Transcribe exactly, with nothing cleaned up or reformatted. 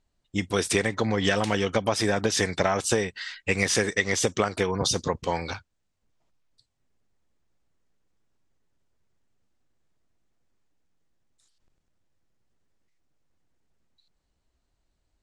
y pues tiene como ya la mayor capacidad de centrarse en ese, en ese plan que uno se proponga.